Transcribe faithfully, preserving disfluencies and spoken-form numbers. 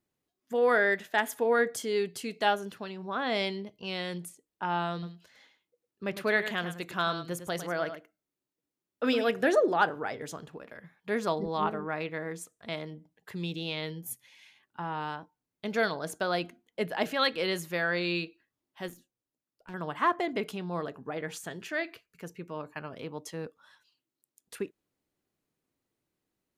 forward, fast forward to two thousand twenty-one, and um, my Twitter account has become this place where, like, I mean, like, there's a lot of writers on Twitter. There's a mm-hmm. lot of writers and comedians uh, and journalists, but, like, it's, I feel like it is very, has, I don't know what happened, but it became more, like, writer-centric because people are kind of able to tweet